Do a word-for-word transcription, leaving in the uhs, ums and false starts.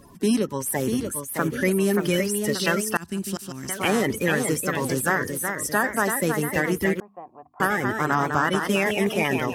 Beatable savings, Beatable from savings. premium from gifts premium to show-stopping flowers and irresistible desserts. Start by saving thirty-three percent with Prime on all body care and candles.